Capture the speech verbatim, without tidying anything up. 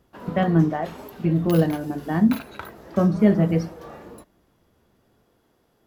del mandat vinculen el mandant com si els hagués